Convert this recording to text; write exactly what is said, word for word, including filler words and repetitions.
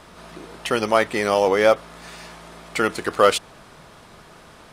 turn the mic gain all the way up, turn up the compression.